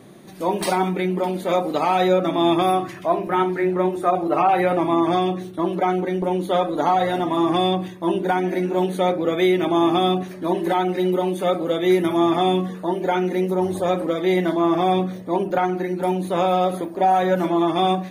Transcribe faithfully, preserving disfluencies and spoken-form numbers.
ओं ब्रां ब्रीं ब्रों स बुधाय नमः। ओं ब्रां ब्रीं ब्रों स बुधाय नमः। ओं ब्रां ब्रीं ब्रों स बुधाय नमः। ओं ग्रां ग्रीं ग्रों स गुरवे नमः। ओं ग्रां ग्रीं ग्रों स गुरवे नमः। ओं ग्रां ग्रीं ग्रों स गुरवे नमः। ओं ग्रां ग्रीं ग्रों स शुक्राय नमः।